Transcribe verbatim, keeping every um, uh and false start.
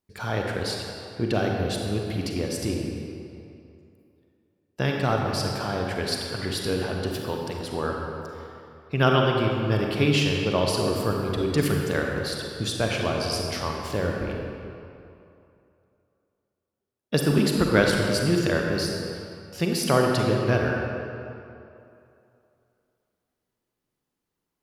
psychiatrist who diagnosed me with P T S D. Thank God my psychiatrist understood how difficult things were. He not only gave me medication, but also referred me to a different therapist who specializes in trauma therapy. As the weeks progressed with this new therapist, things started to get better.